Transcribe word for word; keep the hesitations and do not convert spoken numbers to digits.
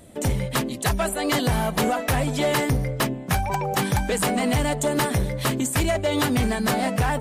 Itapasangela buwa kaije Pesa nenera tena Isiria benga mina na ya